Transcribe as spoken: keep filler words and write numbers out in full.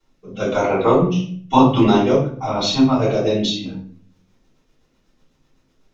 de carrerons pot donar lloc a la seva decadència.